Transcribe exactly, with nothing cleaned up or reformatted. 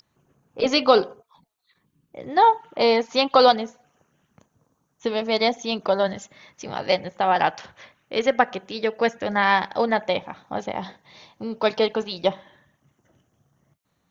Es igual. No, eh, cien colones. Se refiere a cien colones. Sí, más bien, está barato. Ese paquetillo cuesta una, una teja, o sea, cualquier cosilla.